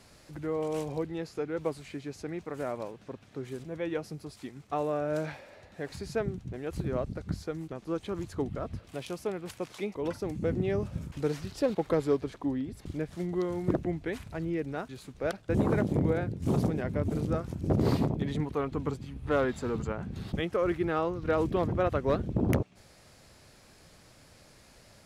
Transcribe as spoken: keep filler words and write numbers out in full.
Kdo hodně sleduje bazuši, že jsem ji prodával, protože nevěděl jsem, co s tím. Ale jak si jsem neměl co dělat, tak jsem na to začal víc koukat. Našel jsem nedostatky, kolo jsem upevnil, brzdič jsem pokazil trošku víc, nefungují mi pumpy, ani jedna, že super. Teď teda funguje, aspoň nějaká brzda, i když motorem to brzdí velice dobře. Není to originál, v reálu to má vypadá takhle.